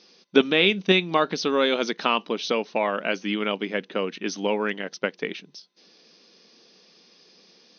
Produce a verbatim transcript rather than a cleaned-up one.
The main thing Marcus Arroyo has accomplished so far as the U N L V head coach is lowering expectations.